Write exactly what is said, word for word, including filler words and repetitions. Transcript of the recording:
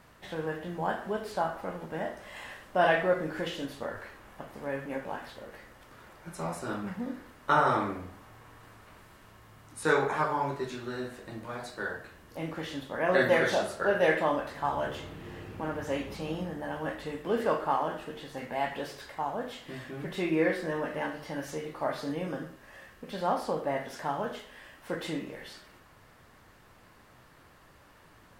I lived in Woodstock for a little bit, but I grew up in Christiansburg, up the road near Blacksburg. That's awesome. Mm-hmm. Um, so how long did you live in Blacksburg? In Christiansburg. I lived there, Christiansburg. lived there until I went to college when I was eighteen, and then I went to Bluefield College, which is a Baptist college, mm-hmm. for two years, and then went down to Tennessee to Carson Newman, which is also a Baptist college, for two years.